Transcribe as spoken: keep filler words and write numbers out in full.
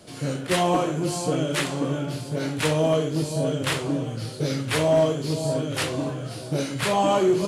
Sen vay Hüseyin, sen vay Hüseyin, sen vay Hüseyin, sen vay